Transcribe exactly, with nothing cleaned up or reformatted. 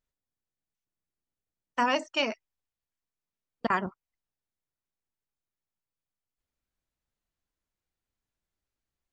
¿Sabes qué? Claro.